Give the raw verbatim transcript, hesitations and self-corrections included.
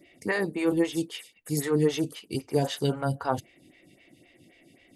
Biyolojik, fizyolojik ihtiyaçlarına karşı